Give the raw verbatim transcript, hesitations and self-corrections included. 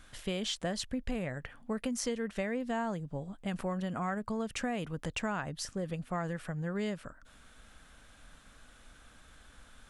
Fish thus prepared were considered very valuable and formed an article of trade with the tribes living farther from the river.